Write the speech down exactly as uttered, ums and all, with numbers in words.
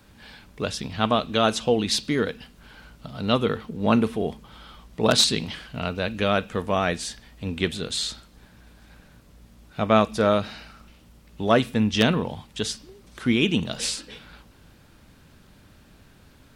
blessing. How about God's Holy Spirit? Uh, another wonderful blessing uh, that God provides and gives us. How about uh, life in general, just creating us?